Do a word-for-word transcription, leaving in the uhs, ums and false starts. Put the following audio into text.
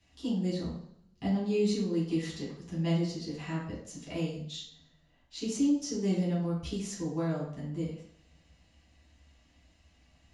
King Little, and unusually gifted with the meditative habits of age, she seemed to live in a more peaceful world than this.